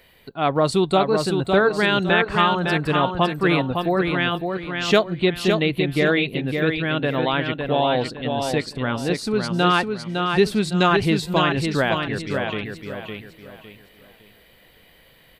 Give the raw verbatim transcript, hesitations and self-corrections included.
Uh, Rasul Douglas uh, in the third round, Mac Hollins and Donnell Pumphrey in the fourth round, Shelton Gibson, Nathan Gary in the fifth round, and Elijah Qualls in the sixth round. This was not this was not his finest draft here, B L G.